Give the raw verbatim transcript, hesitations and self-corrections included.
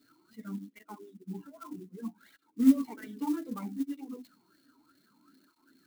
제가 무대감이 너무 하더라고요. 물론 제가 이전에도 말씀드린 것처럼